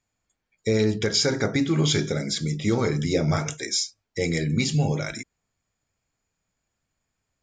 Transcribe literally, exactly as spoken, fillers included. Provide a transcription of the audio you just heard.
El tercer capítulo se transmitió el día martes, en el mismo horario.